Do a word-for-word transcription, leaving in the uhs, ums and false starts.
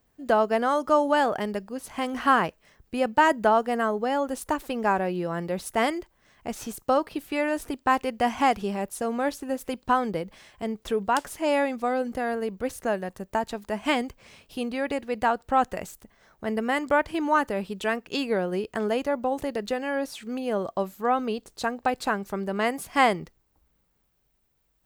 Dog and I'll go well and the goose hang high. Be a bad dog and I'll whale the stuffing out of you, understand?" As he spoke, he fearlessly patted the head he had so mercilessly pounded, and though Buck's hair involuntarily bristled at the touch of the hand, he endured it without protest. When the man brought him water, he drank eagerly, and later bolted a generous meal of raw meat, chunk by chunk, from the man's hand.